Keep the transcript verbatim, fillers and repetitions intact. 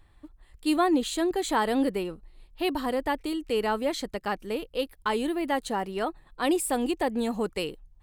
किंवा निःशङ्क शार्ङ्गदेव हे भारतातील तेराव्या शतकातले एक आयुर्वेदाचार्य आणि संगीतज्ञ होते.